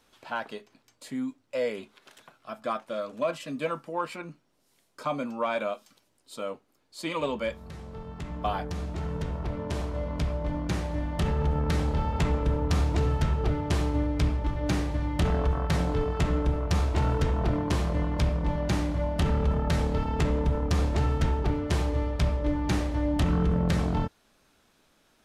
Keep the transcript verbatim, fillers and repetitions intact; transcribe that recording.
packet two A. I've got the lunch and dinner portion coming right up. So, see you in a little bit. Bye.